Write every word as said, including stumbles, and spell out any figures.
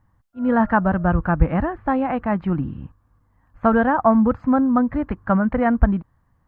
Inilah kabar baru K B R, saya Eka Juli. Saudara Ombudsman mengkritik Kementerian Pendidikan